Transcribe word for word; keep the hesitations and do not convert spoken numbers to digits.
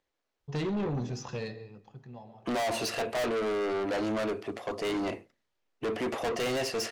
Protéiné ou ce serait un truc normal? Non, ce serait pas le l'animal le plus protéiné. Le plus protéiné, ce serait